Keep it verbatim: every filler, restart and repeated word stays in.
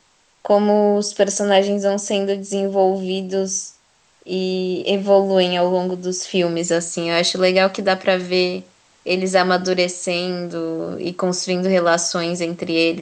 como os personagens vão sendo desenvolvidos e evoluem ao longo dos filmes, assim. Eu acho legal que dá pra ver eles amadurecendo e construindo relações entre eles.